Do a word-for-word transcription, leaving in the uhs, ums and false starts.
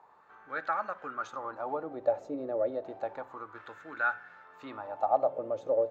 ويتعلق المشروع الأول بتحسين نوعية التكفل بالطفولة، فيما يتعلق المشروع